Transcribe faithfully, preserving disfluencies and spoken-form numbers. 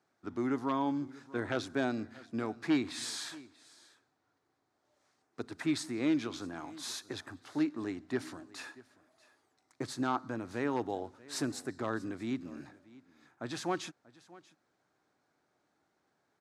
the boot of Rome, there has been no peace. But the peace the angels announce is completely different. It's not been available since the Garden of Eden. I just want you